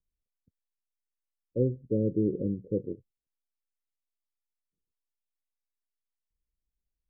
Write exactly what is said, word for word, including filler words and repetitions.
Everybody in trouble.